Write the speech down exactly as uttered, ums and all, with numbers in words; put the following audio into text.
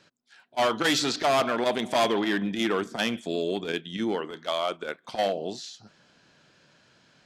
Our gracious God and our loving Father, we indeed are thankful that you are the God that calls